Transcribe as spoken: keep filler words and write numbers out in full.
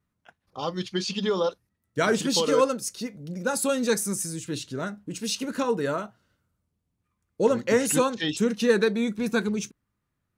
Abi üç beş iki diyorlar. Ya üç beş iki oğlum nasıl oynayacaksınız siz üç beş iki lan? üç beş iki mi kaldı ya? Oğlum yani en son şey... Türkiye'de büyük bir takım üç